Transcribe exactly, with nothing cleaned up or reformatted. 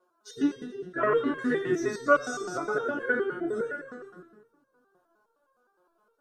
qui permet de créer des espaces intérieurs ouverts.